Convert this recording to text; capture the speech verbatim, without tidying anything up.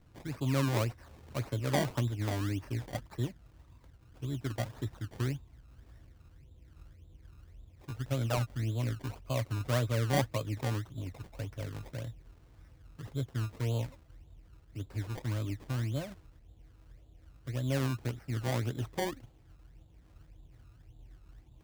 Little memory, I said about one hundred nine metres up here, so we did about fifty-two. If we're coming back and you want to just park and drive over, but we don't need to take over there. Just looking for the position where we turn there. I get no input to your drive at this point.